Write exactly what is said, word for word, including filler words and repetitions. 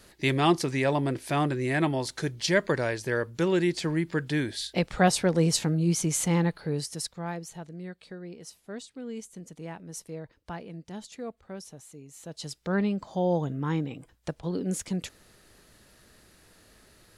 The amounts of the element found in the animals could jeopardize their ability to reproduce. A press release from U C Santa Cruz describes how the mercury is first released into the atmosphere by industrial processes such as burning coal and mining. The pollutants can